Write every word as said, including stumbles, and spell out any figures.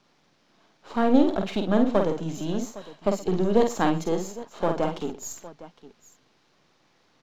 Finding a treatment for the disease has eluded scientists for decades.